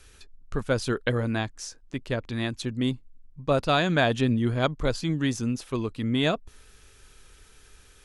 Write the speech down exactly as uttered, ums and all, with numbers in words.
Professor Aronnax, the captain answered me. But I imagine you have pressing reasons for looking me up.